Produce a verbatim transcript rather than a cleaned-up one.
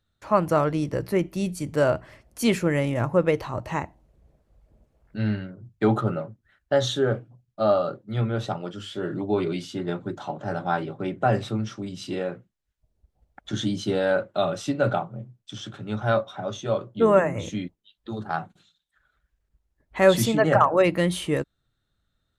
创造力的最低级的技术人员会被淘汰。嗯，有可能，但是呃，你有没有想过，就是如果有一些人会淘汰的话，也会诞生出一些，就是一些呃新的岗位，就是肯定还要还要需要有人对，去督它，还有新的去训练它。岗位跟学